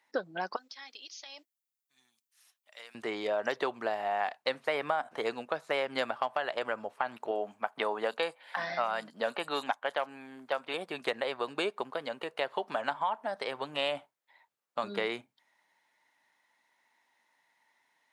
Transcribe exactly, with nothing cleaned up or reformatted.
Tưởng là con trai thì ít xem. Em thì, ờ, nói chung là em xem á, thì em cũng có xem nhưng mà không phải là em là một fan cuồng. Mặc dù những cái, À. ờ, những cái gương mặt ở trong trong cái chương trình đó em vẫn biết, cũng có những cái ca khúc mà nó hot á thì em vẫn nghe. Còn Ừm. chị?